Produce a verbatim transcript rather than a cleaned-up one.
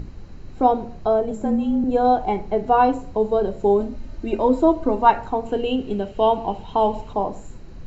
from a listening ear and advice over the phone we also provide counselling in the form of house calls